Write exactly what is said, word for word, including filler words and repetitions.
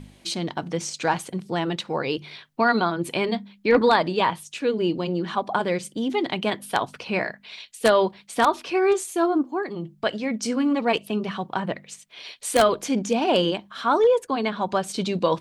of the stress inflammatory hormones in your blood. Yes, truly, when you help others, even against self-care. So self-care is so important, but you're doing the right thing to help others. So today, Holly is going to help us to do both